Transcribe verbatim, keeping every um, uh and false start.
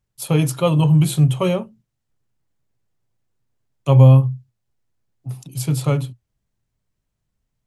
Zwar jetzt gerade noch ein bisschen teuer, aber ist jetzt halt,